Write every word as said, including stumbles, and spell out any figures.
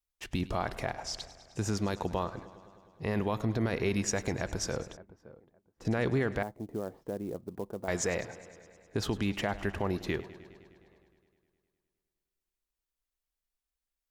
B podcast. This is Michael Bond, and welcome to my eighty-second episode. Tonight we are back into our study of the book of Isaiah. This will be chapter twenty-two.